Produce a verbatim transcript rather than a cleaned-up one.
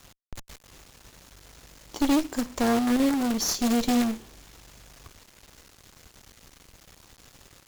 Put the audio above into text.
Три кота новые серии.